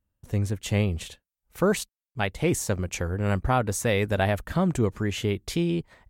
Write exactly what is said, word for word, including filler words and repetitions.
things have changed. First, my tastes have matured, and I'm proud to say that I have come to appreciate tea